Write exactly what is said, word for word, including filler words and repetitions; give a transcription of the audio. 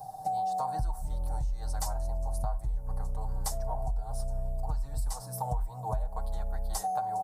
Seguinte, talvez eu fique uns dias agora sem postar vídeo, porque eu tô no meio de uma mudança. Inclusive, se vocês estão ouvindo o eco aqui, é porque tá meio